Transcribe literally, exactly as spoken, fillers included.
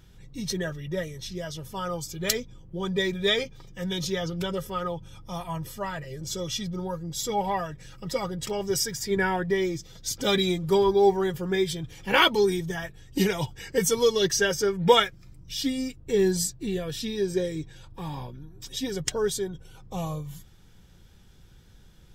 each and every day. And she has her finals today, one day today, and then she has another final uh, on Friday. And so she's been working so hard. I'm talking twelve to sixteen hour days studying, going over information. And I believe that, you know, it's a little excessive, but she is, you know, she is a, um, she is a person of